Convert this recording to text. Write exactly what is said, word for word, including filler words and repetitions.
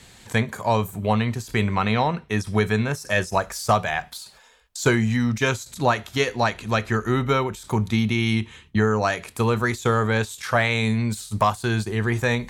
think of wanting to spend money on is within this as like sub apps. So you just like get like like your Uber, which is called Didi, your like delivery service, trains, buses, everything.